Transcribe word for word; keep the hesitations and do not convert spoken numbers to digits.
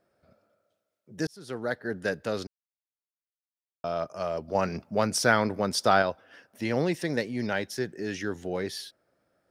this is a record that doesn't uh, uh, one one sound, one style. The only thing that unites it is your voice.